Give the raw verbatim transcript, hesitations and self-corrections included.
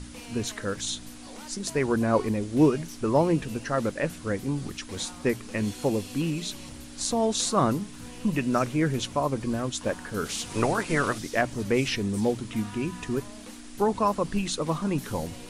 this curse, since they were now in a wood belonging to the tribe of Ephraim, which was thick and full of bees. Saul's son, who did not hear his father denounce that curse, nor hear of the approbation the multitude gave to it, broke off a piece of a honeycomb